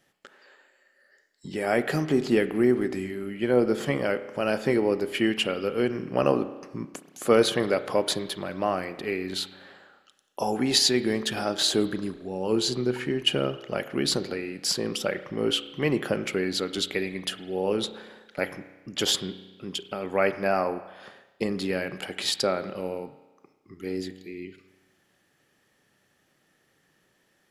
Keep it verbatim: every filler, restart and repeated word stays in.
Yeah, I completely agree with you. You know, the thing I, when I think about the future, the one of the first thing that pops into my mind is, are we still going to have so many wars in the future? Like recently, it seems like most many countries are just getting into wars. Like just uh, right now, India and Pakistan are basically